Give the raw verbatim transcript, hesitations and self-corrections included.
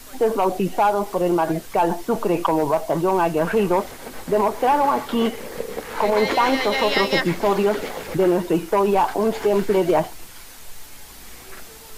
bautizados por el mariscal Sucre como batallón aguerridos, demostraron aquí, como en tantos otros episodios de nuestra historia, un temple de